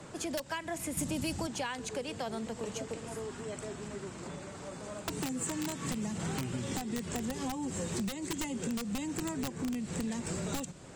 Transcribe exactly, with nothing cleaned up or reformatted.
କିଛି ଦୋକାନର ସିସିଟିଭି କୁ ଯାଞ୍ଚ କରି ତଦନ୍ତ କରୁଛି ପୁଲିସ। पेंशन नथिला ता भीतर आउ बैंक जाइथिलु बैंक रो डॉक्यूमेंट थिला।